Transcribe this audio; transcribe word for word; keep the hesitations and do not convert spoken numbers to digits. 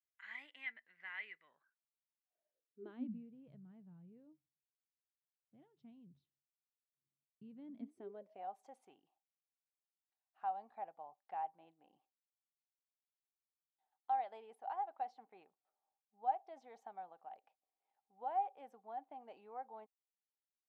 I am valuable. My beauty and my value, they don't change. Even if someone fails to see how incredible God made me. All right, ladies, so I have a question for you. What does your summer look like? What is one thing that you are going